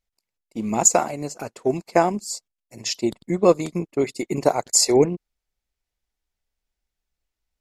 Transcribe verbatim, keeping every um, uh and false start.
Die Masse eines Atomkerns entsteht überwiegend durch die Interaktion